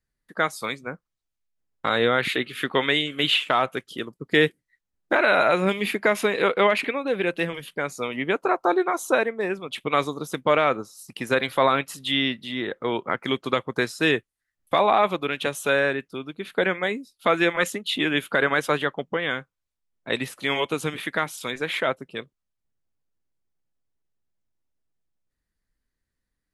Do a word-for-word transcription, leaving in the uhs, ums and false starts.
ramificações, né? Aí eu achei que ficou meio, meio chato aquilo, porque, cara, as ramificações, eu, eu acho que não deveria ter ramificação, devia tratar ali na série mesmo, tipo nas outras temporadas. Se quiserem falar antes de, de o- aquilo tudo acontecer, falava durante a série, tudo que ficaria mais, fazia mais sentido e ficaria mais fácil de acompanhar. Aí eles criam outras ramificações, é chato aquilo.